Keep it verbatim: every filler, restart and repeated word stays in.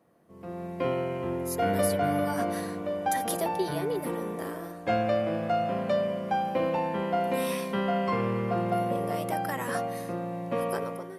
そんな自分が時々嫌になるんだ。ねえ、お願いだから他の子の